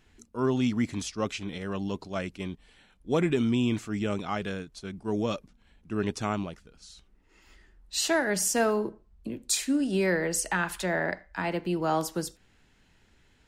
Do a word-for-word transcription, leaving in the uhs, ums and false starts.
early Reconstruction era look like, and what did it mean for young Ida to grow up during a time like this? Sure. So, you know, two years after Ida B. Wells was